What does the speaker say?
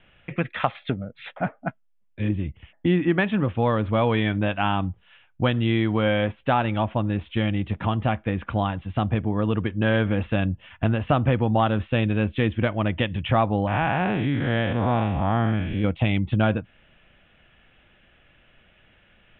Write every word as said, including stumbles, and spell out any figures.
with customers. Easy. You, you mentioned before as well, William, that um, when you were starting off on this journey to contact these clients, that some people were a little bit nervous and, and that some people might have seen it as, geez, we don't want to get into trouble. Your team to know that